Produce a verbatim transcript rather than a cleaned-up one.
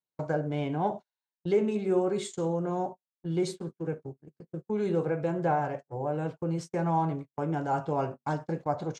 almeno, le migliori sono le strutture pubbliche, per cui lui dovrebbe andare o all'Alcolisti Anonimi, poi mi ha dato al altri quattrocento